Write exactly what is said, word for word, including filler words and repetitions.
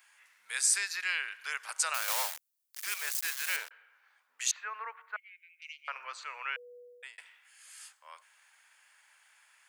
메시지를 늘 받잖아요. 그 메시지를 미션으로 붙잡는 것을 오늘